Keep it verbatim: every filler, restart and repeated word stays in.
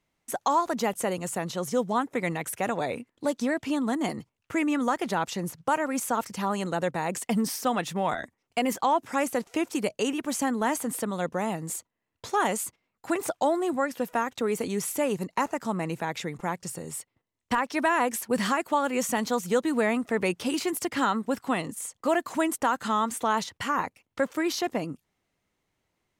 It's all the jet-setting essentials you'll want for your next getaway, like European linen, premium luggage options, buttery soft Italian leather bags, and so much more. And is all priced at fifty to eighty percent less than similar brands. Plus, Quince only works with factories that use safe and ethical manufacturing practices. Pack your bags with high-quality essentials you'll be wearing for vacations to come with Quince. Go to quince.com slash pack for free shipping.